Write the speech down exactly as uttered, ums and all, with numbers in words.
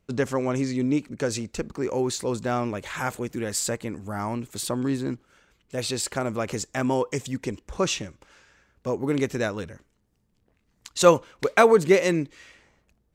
a different one. He's unique because he typically always slows down like halfway through that second round for some reason. That's just kind of like his M O if you can push him. But we're going to get to that later. So with Edwards getting